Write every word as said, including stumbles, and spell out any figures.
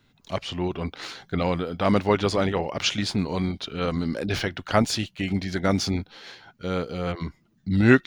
Absolut. Und genau, d damit wollte ich das eigentlich auch abschließen und, ähm, im Endeffekt, du kannst dich gegen diese ganzen, äh, ähm, möglichen